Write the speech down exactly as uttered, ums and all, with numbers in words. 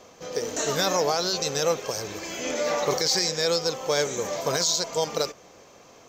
Vienen a robarle el dinero al pueblo, porque ese dinero es del pueblo, con eso se compra.